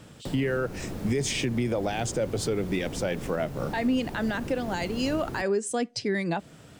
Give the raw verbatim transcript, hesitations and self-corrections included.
here. This should be the last episode of The Upside forever. I mean, I'm not gonna lie to you. I was like tearing up